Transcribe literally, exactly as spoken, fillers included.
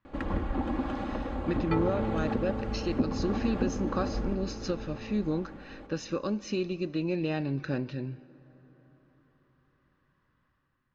Mit dem World Wide Web steht uns so viel Wissen kostenlos zur Verfügung, dass wir unzählige Dinge lernen könnten.